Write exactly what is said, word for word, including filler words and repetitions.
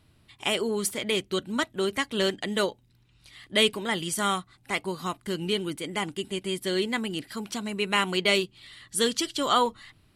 e u sẽ để tuột mất đối tác lớn Ấn Độ. Đây cũng là lý do tại cuộc họp thường niên của Diễn đàn Kinh tế Thế giới năm hai không hai ba mới đây, giới chức châu Âu